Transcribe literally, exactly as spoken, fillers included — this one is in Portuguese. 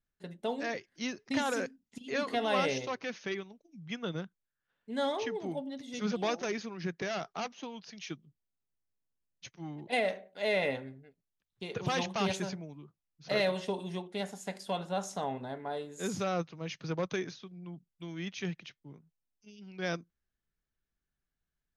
Então, É, e, tem cara, sentido que eu ela não acho só é. que é feio, não combina, né? Não, não Tipo, combina de se jeito você bota nenhum. isso no G T A, absoluto sentido. Tipo, É, é. Porque t- o faz jogo tem parte desse essa. mundo, É, o sabe? jogo, o jogo tem essa sexualização, né? Mas. Exato, mas tipo, você bota isso no, no Witcher que, tipo, hum, né?